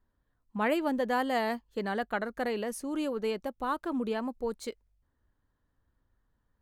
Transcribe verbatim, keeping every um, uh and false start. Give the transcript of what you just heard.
மழை வந்ததால என்னால கடற்கரைல சூரிய உதயத்த பாக்க முடியாம போச்சு.